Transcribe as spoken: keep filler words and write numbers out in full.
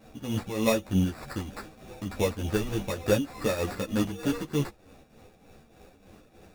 Things were like in this street. It was invaded by dense crowds that made it difficult